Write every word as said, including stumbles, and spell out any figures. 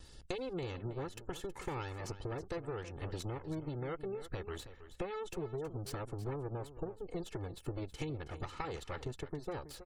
Any man who wants to pursue crime as a polite diversion and does not read the American newspapers fails to avail himself of one of the most potent instruments for the attainment of the highest artistic results.